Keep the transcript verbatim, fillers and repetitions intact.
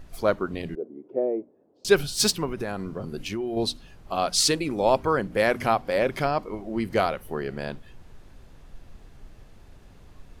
Flappert and Andrew W K, System of a Down and Run the Jewels, uh, Cyndi Lauper and Bad Cop, Bad Cop. We've got it for you, man.